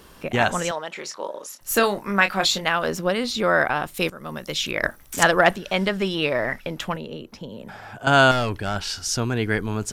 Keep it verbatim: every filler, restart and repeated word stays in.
yes. at one of the elementary schools. So my question now is, what is your uh, favorite moment this year, now that we're at the end of the year in twenty eighteen? Oh, gosh, so many great moments.